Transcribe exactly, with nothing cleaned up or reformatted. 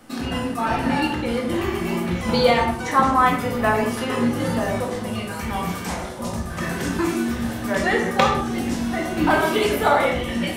But yeah, tram life is very soon, so it's not helpful. Very sorry.